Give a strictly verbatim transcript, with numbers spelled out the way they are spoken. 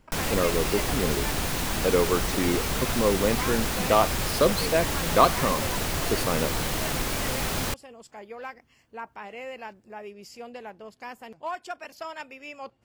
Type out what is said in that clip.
in our local community. Head over to Kokomo Lantern dot substack dot com to sign up. Se nos cayó la, la pared de la, la división de las dos casas. Ocho personas vivimos.